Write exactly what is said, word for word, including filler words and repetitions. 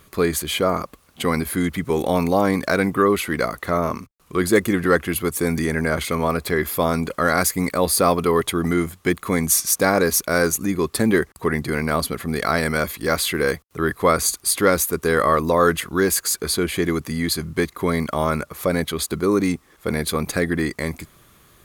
place to shop. Join the food people online at ungrocery dot com. Well, executive directors within the International Monetary Fund are asking El Salvador to remove Bitcoin's status as legal tender, according to an announcement from the I M F yesterday. The request stressed that there are large risks associated with the use of Bitcoin on financial stability, financial integrity, and